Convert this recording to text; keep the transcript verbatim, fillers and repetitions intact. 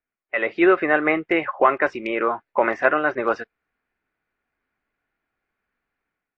Elegido finalmente Juan Casimiro, comenzaron las negociaciones.